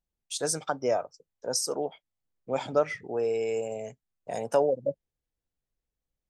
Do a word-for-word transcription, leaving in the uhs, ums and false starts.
مش لازم حد يعرف، انت بس روح واحضر و يعني طور ده.